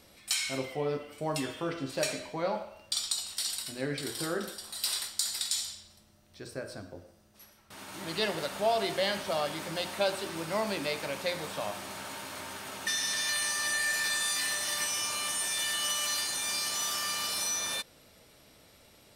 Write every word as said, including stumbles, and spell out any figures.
That'll form your first and second coil. And there's your third. Just that simple. And again, with a quality bandsaw, you can make cuts that you would normally make on a table saw.